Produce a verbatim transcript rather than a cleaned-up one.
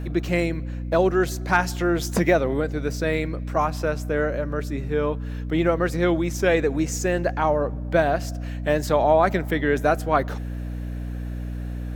We became elders, pastors together. We went through the same process there at Mercy Hill. But you know, at Mercy Hill, we say that we send our best. And so all I can figure is that's why